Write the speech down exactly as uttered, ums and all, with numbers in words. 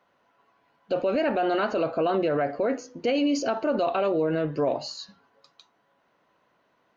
Dopo aver abbandonato la Columbia Records, Davis approdò alla Warner Bros.